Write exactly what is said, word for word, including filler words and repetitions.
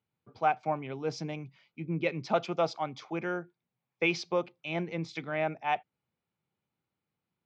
platform you're listening. You can get in touch with us on Twitter, Facebook, and Instagram at